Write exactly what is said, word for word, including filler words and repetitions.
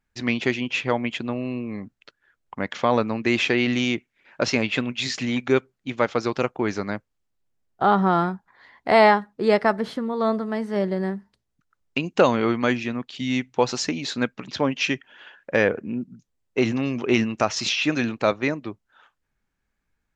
Infelizmente a gente realmente não, como é que fala? Não deixa ele, assim, a gente não desliga e vai fazer outra coisa, né? Aham. É, e acaba estimulando mais ele, né? Então, eu imagino que possa ser isso, né? Principalmente, é, n- ele não, ele não tá assistindo, ele não tá vendo,